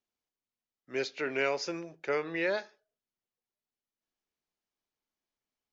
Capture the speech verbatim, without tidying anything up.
Mister Nelson come yet?